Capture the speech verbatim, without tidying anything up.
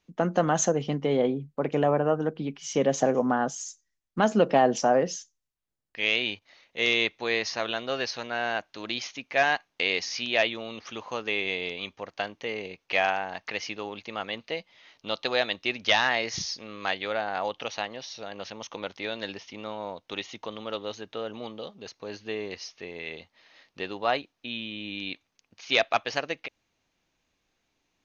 tanta masa de gente hay ahí, porque la verdad lo que yo quisiera es algo más, más local, ¿sabes? Ok, eh, pues hablando de zona turística, eh, sí hay un flujo de importante que ha crecido últimamente. No te voy a mentir, ya es mayor a otros años. eh, Nos hemos convertido en el destino turístico número dos de todo el mundo, después de este de Dubái. Y sí, a a pesar de que